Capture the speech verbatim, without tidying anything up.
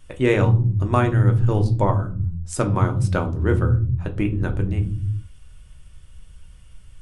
At Yale, a miner of Hills Bar, some miles down the river, had beaten up a knee.